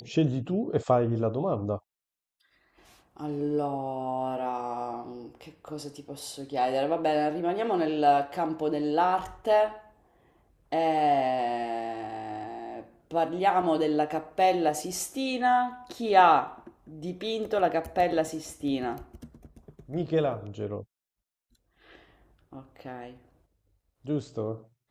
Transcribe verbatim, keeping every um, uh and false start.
Scegli tu e fai la domanda. Allora, che cosa ti posso chiedere? Va bene, rimaniamo nel campo dell'arte e parliamo della Cappella Sistina. Chi ha dipinto la Cappella Sistina? Michelangelo, Ok. giusto?